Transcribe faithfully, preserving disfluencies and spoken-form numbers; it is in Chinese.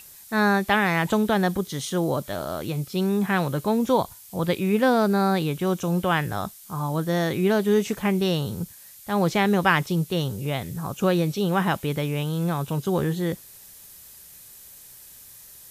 那当然啊，中断的不只是我的眼睛和我的工作，我的娱乐呢也就中断了啊、哦。我的娱乐就是去看电影，但我现在没有办法进电影院，哦，除了眼睛以外还有别的原因哦。总之我就是